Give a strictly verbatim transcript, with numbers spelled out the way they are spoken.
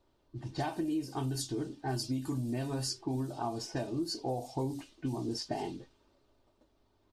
The Japanese understood, as we could never school ourselves or hope to understand.